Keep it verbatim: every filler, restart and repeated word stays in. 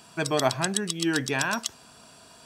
about a hundred year gap